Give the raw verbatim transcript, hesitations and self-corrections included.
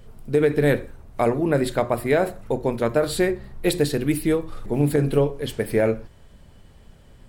Debe tener alguna discapacidad o contratarse este servicio con un centro especial.